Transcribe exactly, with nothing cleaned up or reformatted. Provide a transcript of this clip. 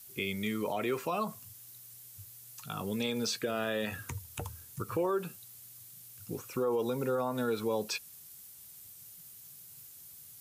a new audio file. Uh, we'll name this guy record. We'll throw a limiter on there as well too.